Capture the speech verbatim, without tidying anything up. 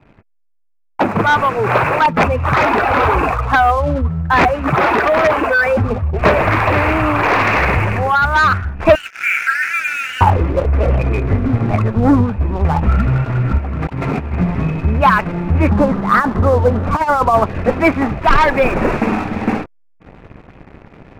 Bubble, let's make home, ice, glimmering, voila! Yuck, this tastes absolutely terrible. This is garbage.